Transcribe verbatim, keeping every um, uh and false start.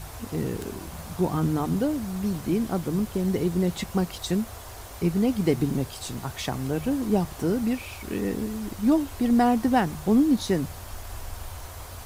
Eee, bu anlamda bildiğin adamın kendi evine çıkmak için, evine gidebilmek için akşamları yaptığı bir eee, yol, bir merdiven. Onun için